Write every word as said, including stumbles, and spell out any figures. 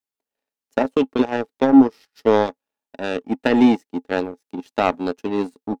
Ця суть полягає в тому, що е, італійський тренерський штаб на чолі з